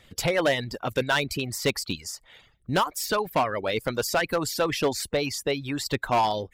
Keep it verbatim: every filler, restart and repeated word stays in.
tail end of the nineteen sixties, not so far away from the psychosocial space they used to call